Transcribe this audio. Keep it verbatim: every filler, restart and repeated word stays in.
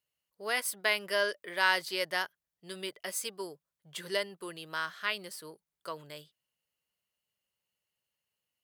West Bengal ꯔꯥꯖ꯭ꯌꯗ ꯅꯨꯃꯤꯠ ꯑꯁꯤꯕꯨ ꯓꯨꯂꯟ ꯄꯨꯔꯅꯤꯃꯥ ꯍꯥꯏꯅꯁꯨ ꯀꯧꯅꯩ꯫